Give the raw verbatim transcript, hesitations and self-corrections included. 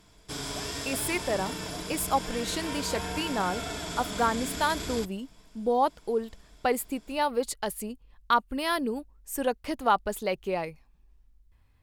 ਇਸੇ ਤਰ੍ਹਾਂ ਇਸ ਆਪਰੇਸ਼ਨ ਦੀ ਸ਼ਕਤੀ ਨਾਲ ਅਫ਼ਗ਼ਾਨਿਸਤਾਨ ਤੋਂ ਵੀ ਬਹੁਤ ਉਲਟ ਪਰਿਸਥਿਤੀਆਂ ਵਿੱਚ ਅਸੀਂ ਆਪਣਿਆਂ ਨੂੰ ਸੁਰੱਖਿਅਤ ਵਾਪਸ ਲੈ ਕੇ ਆਏ।